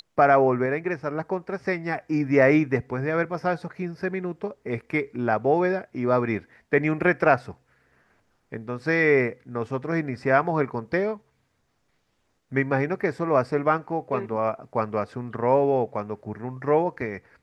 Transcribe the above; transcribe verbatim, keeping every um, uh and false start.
para volver a ingresar las contraseñas y de ahí, después de haber pasado esos quince minutos, es que la bóveda iba a abrir. Tenía un retraso. Entonces, nosotros iniciábamos el conteo. Me imagino que eso lo hace el banco cuando, ha- cuando hace un robo o cuando ocurre un robo, que